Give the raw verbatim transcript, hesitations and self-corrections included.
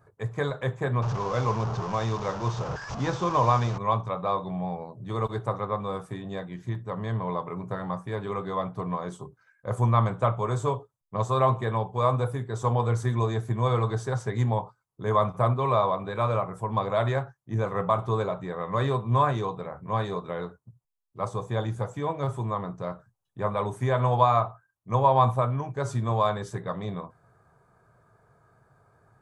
Es que, es que es, nuestro, es lo nuestro, no hay otra cosa. Y eso no lo han, no lo han tratado como... Yo creo que está tratando de decir Iñaki Gil también, o la pregunta que me hacía, yo creo que va en torno a eso. Es fundamental. Por eso, nosotros, aunque nos puedan decir que somos del siglo diecinueve, lo que sea, seguimos levantando la bandera de la reforma agraria y del reparto de la tierra. No hay, no hay otra, no hay otra. La socialización es fundamental. Y Andalucía no va, no va a avanzar nunca si no va en ese camino.